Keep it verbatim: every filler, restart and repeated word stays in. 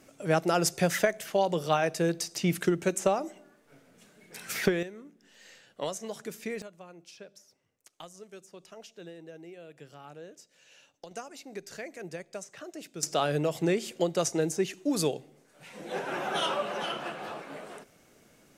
Wir hatten alles perfekt vorbereitet, Tiefkühlpizza, Film. Und was noch gefehlt hat, waren Chips. Also sind wir zur Tankstelle in der Nähe geradelt. Und da habe ich ein Getränk entdeckt, das kannte ich bis dahin noch nicht. Und das nennt sich Uso.